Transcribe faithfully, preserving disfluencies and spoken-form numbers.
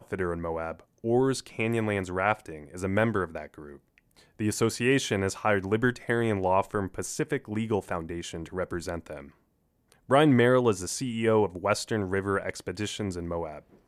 Outfitter in Moab, Oars Canyonlands Rafting, is a member of that group. The association has hired libertarian law firm Pacific Legal Foundation to represent them. Brian Merrill is the C E O of Western River Expeditions in Moab.